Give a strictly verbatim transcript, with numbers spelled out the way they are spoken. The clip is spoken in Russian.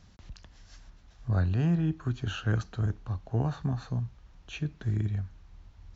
валерий путешествует по космосу четыре